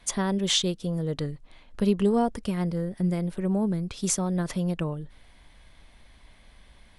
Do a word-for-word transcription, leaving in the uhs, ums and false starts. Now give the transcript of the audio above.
His hand was shaking a little, but he blew out the candle, and then for a moment he saw nothing at all.